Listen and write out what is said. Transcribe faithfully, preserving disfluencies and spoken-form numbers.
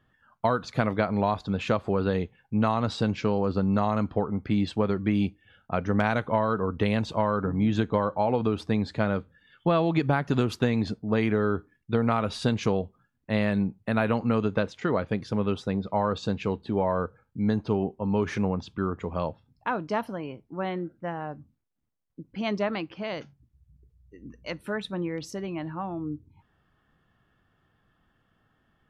art's kind of gotten lost in the shuffle as a non-essential, as a non-important piece, whether it be uh, dramatic art or dance art or music art. All of those things kind of, well, we'll get back to those things later. They're not essential. And and I don't know that that's true. I think some of those things are essential to our mental, emotional, and spiritual health. Oh, definitely. When the pandemic hit, at first when you were sitting at home,